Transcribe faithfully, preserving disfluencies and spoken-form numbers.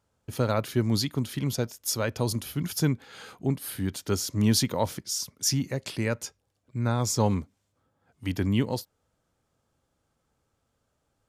Referat für Musik und Film seit zweitausendfünfzehn und führt das Music Office. Sie erklärt N A S O M, wie der New Ost